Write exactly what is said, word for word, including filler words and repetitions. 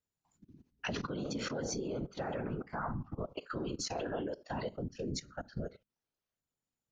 Alcuni tifosi entrarono in campo e cominciarono a lottare contro i giocatori.